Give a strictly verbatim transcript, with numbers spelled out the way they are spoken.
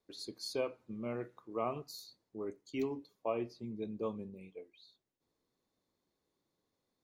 except Merc-Rants were killed fighting the Dominators.